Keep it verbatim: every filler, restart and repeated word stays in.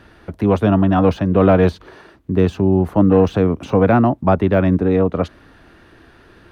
activos denominados en dólares de su fondo soberano. Va a tirar, entre otras